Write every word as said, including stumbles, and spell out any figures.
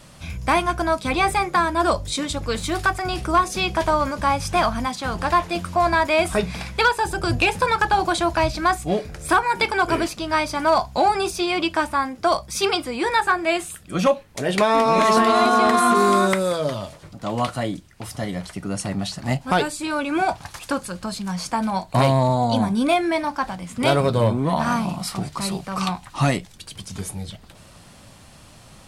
大学のキャリアセンターなど就職就活に詳しい方をお迎えしてお話を伺っていくコーナーです、はい、では早速ゲストの方をご紹介します。サーモンテクノ株式会社の大西ゆりかさんと清水優奈さんです。よいしょ、お願いします。お願いします。またお若いお二人が来てくださいましたね。私よりも一つ年が下の、はい、今にねんめの方ですね。なるほど。うわ、はい、そうかそうか。はい。ピチピチですね。じゃあ